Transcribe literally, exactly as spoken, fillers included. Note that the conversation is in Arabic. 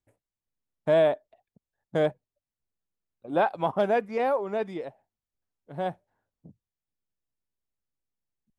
ها. ها. لا، ما هو نادية ونادية. ها.